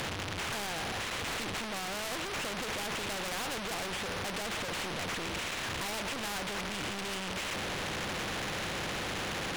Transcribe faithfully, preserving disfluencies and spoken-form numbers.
uh, tomorrow, so just after that, when I have a dog for, a dog for food next week, I cannot just be eating